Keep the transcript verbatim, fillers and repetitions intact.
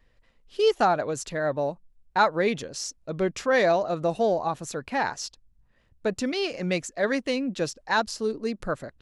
He thought it was terrible, outrageous, a betrayal of the whole officer caste. But to me, it makes everything just absolutely perfect.